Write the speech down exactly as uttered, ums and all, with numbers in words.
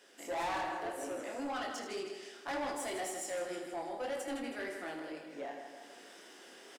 That, that's so, and we want it to be, I won't say necessarily informal, but it's going to be very friendly. Yeah.